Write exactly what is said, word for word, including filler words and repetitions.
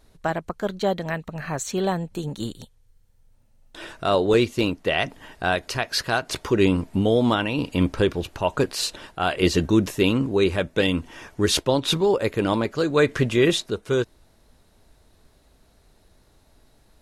para pekerja dengan penghasilan tinggi. Uh, we think that uh, tax cuts, putting more money in people's pockets, uh, is a good thing. We have been responsible economically. We produced the first